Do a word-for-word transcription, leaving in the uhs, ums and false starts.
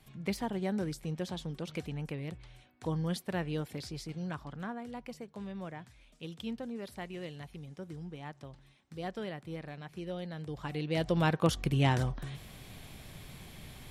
desarrollando distintos asuntos que tienen que ver con nuestra diócesis, en una jornada en la que se conmemora el quinto aniversario del nacimiento de un beato, beato de la tierra, nacido en Andújar, el beato Marcos Criado.